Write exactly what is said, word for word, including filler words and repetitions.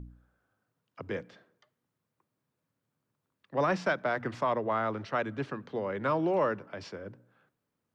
a bit. Well, I sat back and thought a while and tried a different ploy. Now, Lord, I said,